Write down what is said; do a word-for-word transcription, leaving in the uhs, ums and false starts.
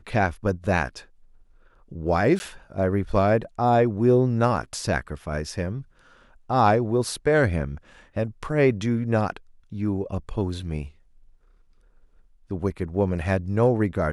calf but that." "Wife," I replied, "I will not sacrifice him. I will spare him, and pray do not you oppose me." The wicked woman had no regard